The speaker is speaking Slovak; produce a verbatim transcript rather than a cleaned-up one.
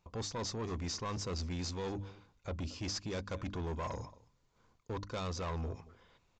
a poslal svojho vyslanca s výzvou, aby Chizkia kapituloval. Odkázal mu: